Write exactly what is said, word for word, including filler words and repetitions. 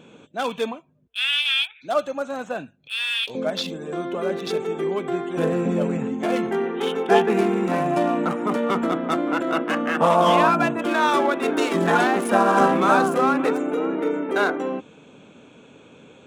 Na utema? Eh. Na utema sana sana. Eh. Ukashi leo twala chisha fili wote tu ya wewe gani? Baby. Oh, yeah, but now what it is, right? My son is. Uh.